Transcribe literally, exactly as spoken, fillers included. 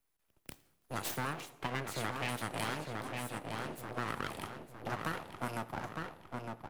Les flors poden ser o flors radials o flors radials o de la malla. Copa o no copa o no copa.